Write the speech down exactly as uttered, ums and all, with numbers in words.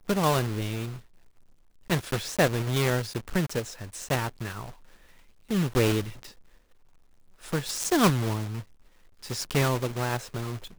but all in vain. And for seven years the princess had sat now, and waited for someone to scale the glass mountain.